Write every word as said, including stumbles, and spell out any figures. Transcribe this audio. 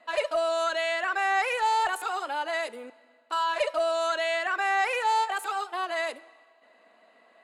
Ai ore ra me ora sono le din. Ai ore ra me ora sono le din.